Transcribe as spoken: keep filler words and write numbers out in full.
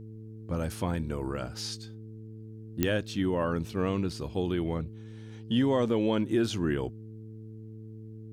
but I find no rest. Yet you are enthroned as the Holy One. You are the one Israel